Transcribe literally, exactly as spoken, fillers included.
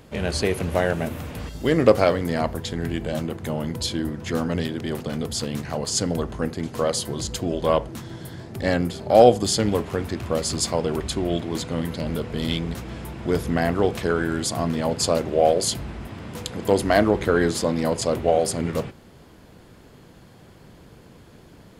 in a safe environment. We ended up having the opportunity to end up going to Germany to be able to end up seeing how a similar printing press was tooled up. And all of the similar printing presses, how they were tooled, was going to end up being with mandrel carriers on the outside walls. With those mandrel carriers on the outside walls ended up